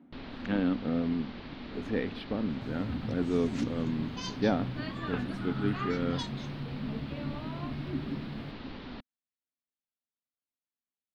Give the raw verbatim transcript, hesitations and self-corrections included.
Ja, ja. Ähm, das ist ja echt spannend, ja. Also, ähm, ja, das ist wirklich, äh